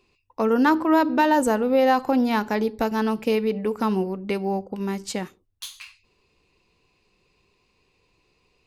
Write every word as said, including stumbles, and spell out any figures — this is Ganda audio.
Olunaku lwa bbalaza lubeerako nnyo akalippagano k'ebidduka mu budde bw'okumakya.